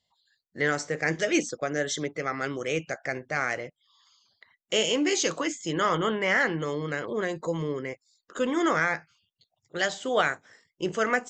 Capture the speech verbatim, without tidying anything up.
le nostre canzoni, hai visto quando ci mettevamo al muretto a cantare? E invece questi no, non ne hanno una, una in comune, perché ognuno ha la sua informazione